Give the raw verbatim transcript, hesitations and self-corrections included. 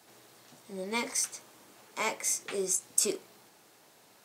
and the next x is two.